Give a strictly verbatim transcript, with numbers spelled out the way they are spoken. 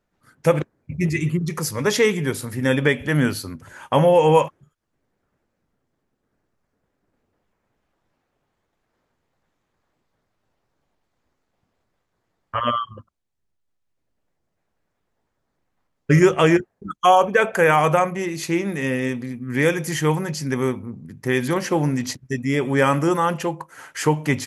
Tabii ikinci, ikinci kısmında şey gidiyorsun, finali beklemiyorsun. Ama o, o ayı, ayı, aa bir dakika ya, adam bir şeyin e, bir reality şovun içinde, böyle bir televizyon şovunun içinde diye uyandığın an çok şok geçirici.